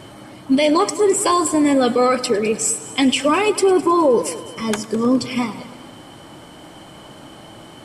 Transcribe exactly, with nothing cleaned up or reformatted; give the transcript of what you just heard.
They locked themselves in their laboratories and tried to evolve as Gold had.